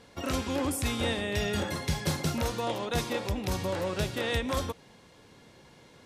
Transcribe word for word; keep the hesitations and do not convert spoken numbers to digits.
روبوسیه مبارکه و مبارکه مبارکه